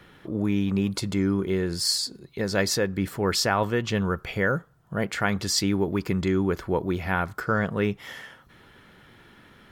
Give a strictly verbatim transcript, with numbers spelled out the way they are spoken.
we need to do is, as I said before, salvage and repair, right? Trying to see what we can do with what we have currently.